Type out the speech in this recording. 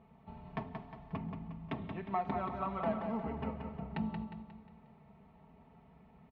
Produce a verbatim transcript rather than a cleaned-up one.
Get myself some of that Cuban.